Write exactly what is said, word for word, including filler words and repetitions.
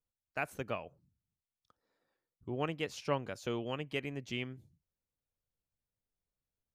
That's the goal. We want to get stronger. So we want to get in the gym.